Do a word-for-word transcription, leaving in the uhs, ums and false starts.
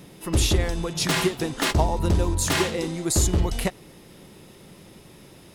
From sharing what you've given, all the notes written, you assume we're kept.